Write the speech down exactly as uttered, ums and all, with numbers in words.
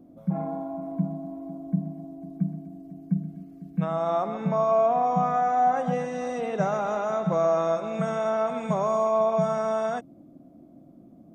Nam mô A Di Đà Phật.